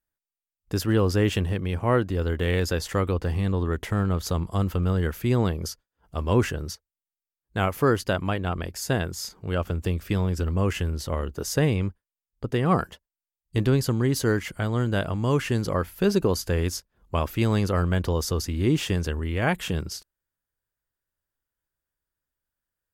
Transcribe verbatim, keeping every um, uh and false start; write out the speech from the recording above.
This realization hit me hard the other day as I struggled to handle the return of some unfamiliar feelings, emotions. Now, at first, that might not make sense. We often think feelings and emotions are the same, but they aren't. In doing some research, I learned that emotions are physical states, while feelings are mental associations and reactions.